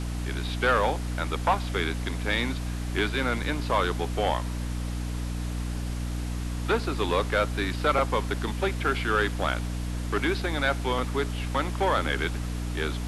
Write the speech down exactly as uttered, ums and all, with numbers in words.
It is sterile, and the phosphate it contains is in an insoluble form. This is a look at the setup of the complete tertiary plant, producing an effluent which, when chlorinated, is